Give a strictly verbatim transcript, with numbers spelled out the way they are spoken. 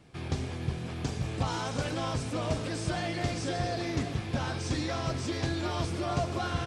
Padre nostro che sei nei cieli, dacci oggi il nostro pane.